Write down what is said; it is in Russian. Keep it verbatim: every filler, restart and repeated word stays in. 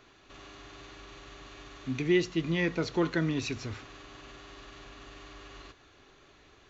двести дней это сколько месяцев?